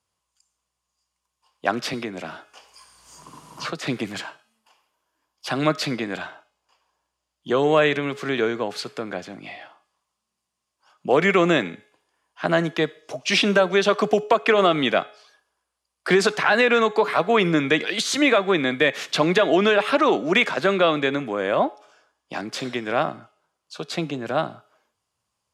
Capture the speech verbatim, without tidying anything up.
양 챙기느라, 소 챙기느라, 장막 챙기느라 여호와의 이름을 부를 여유가 없었던 가정이에요. 머리로는 하나님께 복 주신다고 해서 그 복 받기로 납니다. 그래서 다 내려놓고 가고 있는데, 열심히 가고 있는데 정작 오늘 하루 우리 가정 가운데는 뭐예요? 양 챙기느라, 소 챙기느라